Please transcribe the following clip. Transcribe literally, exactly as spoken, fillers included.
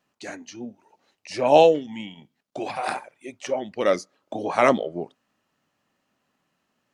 گنجور و جامی گوهر، یک جام پر از گوهرم آورد.